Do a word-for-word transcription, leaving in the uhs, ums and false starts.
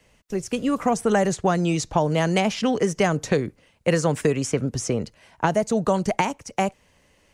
Let's get you across the latest One News poll. Now, National is down two. It is on thirty-seven percent. Uh, that's all gone to ACT. ACT